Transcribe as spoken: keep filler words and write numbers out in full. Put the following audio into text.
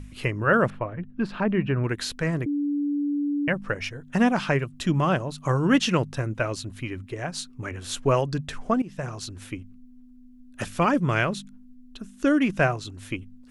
became rarefied, this hydrogen would expand air pressure, and at a height of two miles, our original ten thousand feet of gas might have swelled to twenty thousand feet. At five miles, to thirty thousand feet.